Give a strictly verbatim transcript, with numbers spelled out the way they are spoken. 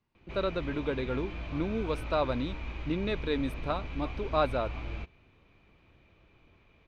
ನಂತರದ ಬಿಡುಗಡೆಗಳು ನುವ್ವು ವಸ್ತಾವನಿ, ನಿನ್ನೆ ಪ್ರೇಮಿಸ್ಥ ಮತ್ತು ಆಜಾದ್.